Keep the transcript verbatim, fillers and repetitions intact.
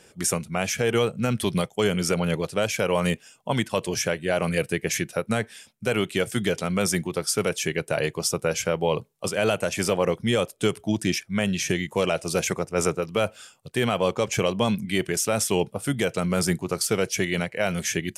Viszont más helyről nem tudnak olyan üzemanyagot vásárolni, amit hatósági áron értékesíthetnek, derül ki a Független Benzinkutak Szövetsége tájékoztatásából. Az ellátási zavarok miatt több kút is mennyiségi korlátozásokat vezetett be. A témával kapcsolatban Gépész László, a Független Benzinkutak Szövetségének elnökségi